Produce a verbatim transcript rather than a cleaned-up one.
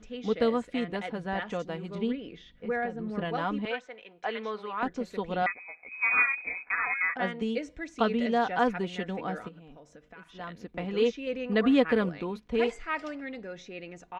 मुतवफ़ी दस हजार चौदह हिजरी। इसका दूसरा नाम है अल-मौज़ूआत अस-सुग़रा। अज़दी कबीला अज़द शनुआ से हैं। इस्लाम से पहले नबी अकरम दोस्त थे।